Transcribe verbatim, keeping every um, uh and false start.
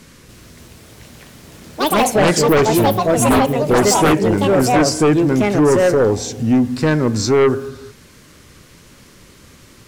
Next question. Or statement. Is this statement true or false? You can observe